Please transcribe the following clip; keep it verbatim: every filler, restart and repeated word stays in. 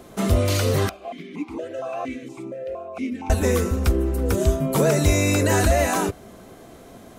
kweli nalea